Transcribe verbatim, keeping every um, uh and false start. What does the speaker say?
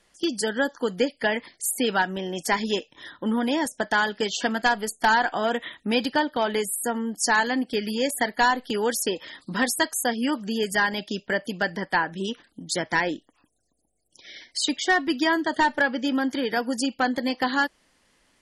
की जरूरत को देखकर सेवा मिलनी चाहिए। उन्होंने अस्पताल के क्षमता विस्तार और मेडिकल कॉलेज संचालन के लिए सरकार की ओर से भरसक सहयोग दिए जाने की प्रतिबद्धता भी जताई। शिक्षा विज्ञान तथा प्रविधि मंत्री रघुजी पंत ने कहा,